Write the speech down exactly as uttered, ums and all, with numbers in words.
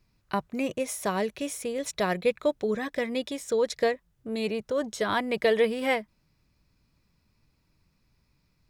अपने इस साल के सेल्स टारगेट को पूरा करने की सोचकर मेरी तो जान निकल रही है।